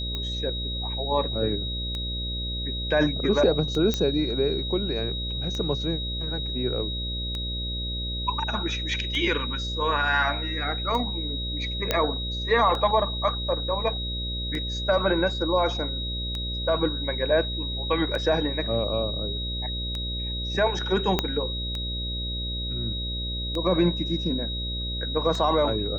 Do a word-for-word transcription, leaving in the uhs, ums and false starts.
روسيا بتبقى حوار كده ايوه. بالتلج روسيا، بقى. بس روسيا دي لا- كل يعني بحس المصريين هناك كتير قوي. لا، مش مش كتير، بس هو يعني هتلاقيهم مش كتير قوي، بس هي يعتبر اكتر دولة بتستقبل الناس اللي هو عشان تستقبل المجالات، والموضوع بيبقى سهل هناك. اه اه ايوه. بس هي مشكلتهم في اللغة. امم اللغة بنت تيتي هناك، اللغة صعبة قوي. ايوه